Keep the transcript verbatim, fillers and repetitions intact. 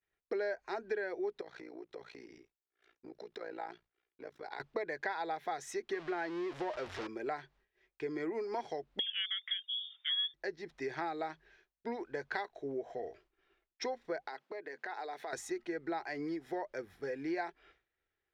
kple adre wotɔxɛ wotɔxɛ. Nukutɔe la, le ƒe akpe ɖeka alafa asieke blaenyi vɔ eve me la, Cameroon mexɔ kpi Egypte hã la kplu ɖeka ko wòxɔ. Tso ƒe akpe ɖeka alafa asieke blaenyi vɔ evelia